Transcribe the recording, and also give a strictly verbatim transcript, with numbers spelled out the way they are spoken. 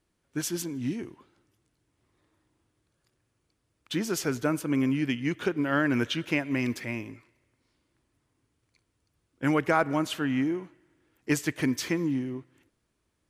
This isn't you. Jesus has done something in you that you couldn't earn and that you can't maintain. And what God wants for you is to continue